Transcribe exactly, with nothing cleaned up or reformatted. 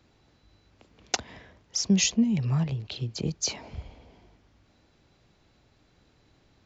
смешные маленькие дети